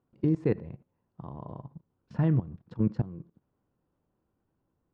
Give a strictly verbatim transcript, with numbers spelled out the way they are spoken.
일 세대 어, 살몬 정착